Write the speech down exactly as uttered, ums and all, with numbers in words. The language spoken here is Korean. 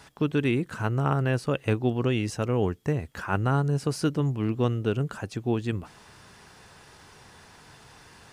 식구들이 가나안에서 애굽으로 이사를 올 때 가나안에서 쓰던 물건들은 가지고 오지 마.